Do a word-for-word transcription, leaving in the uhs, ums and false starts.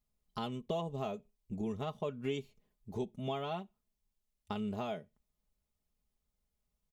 আন্তঃভাগ গুঢ়া সদৃশ ঘোপমাৰা আন্ধাৰ